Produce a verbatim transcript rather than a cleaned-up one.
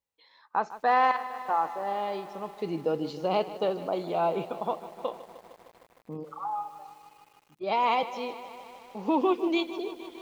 Aspetta, sei sono più di dodici, sette, sbagliai, otto, nove, dieci, undici